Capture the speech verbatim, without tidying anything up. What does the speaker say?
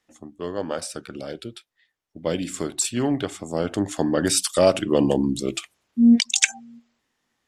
vom Bürgermeister geleitet, wobei die Vollziehung der Verwaltung vom Magistrat übernommen wird.